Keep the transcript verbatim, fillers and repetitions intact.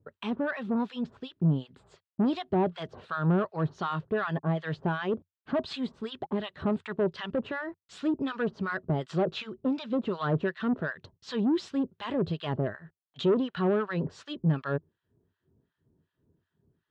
for ever-evolving sleep needs. Need a bed that's firmer or softer on either side? Helps you sleep at a comfortable temperature? Sleep Number smart beds let you individualize your comfort, so you sleep better together. J D Power ranks Sleep Number